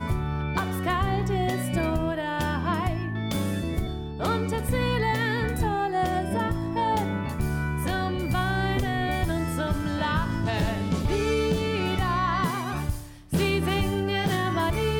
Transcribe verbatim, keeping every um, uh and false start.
ob's kalt ist oder heiß, und erzählen tolle Sachen zum Weinen und zum Lachen. Lieder, sie singen immer Lieder.